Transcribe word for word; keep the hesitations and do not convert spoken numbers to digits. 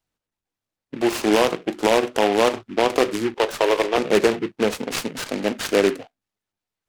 Бу сулар, утлар, таулар бар да дию патшалыгыннан адәм үтмәсен өчен эшләнгән эшләр иде.